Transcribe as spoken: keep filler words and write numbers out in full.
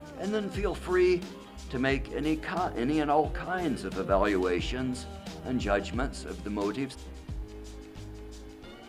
And then feel free to make any, any and all kinds of evaluations and judgments of the motives.